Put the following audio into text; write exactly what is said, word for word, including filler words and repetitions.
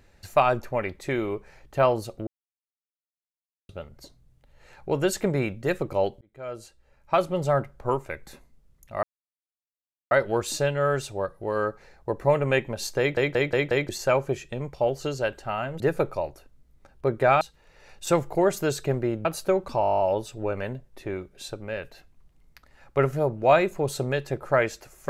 five twenty-two tells husbands. Well, this can be difficult because husbands aren't perfect. All right, all right we're sinners. We're we're we're prone to make mistakes, they, they, they, they, selfish impulses at times. Difficult, but God. So of course this can be. God still calls women to submit, but if a wife will submit to Christ first,